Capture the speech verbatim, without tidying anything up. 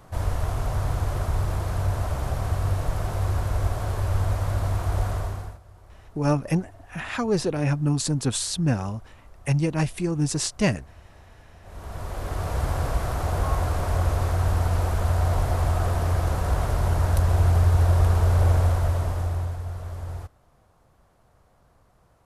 Well, and how is it I have no sense of smell, and yet I feel there's a stench?